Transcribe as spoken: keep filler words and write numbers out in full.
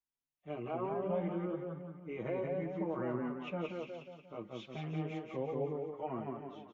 An hour later he had before him chests of Spanish gold coins.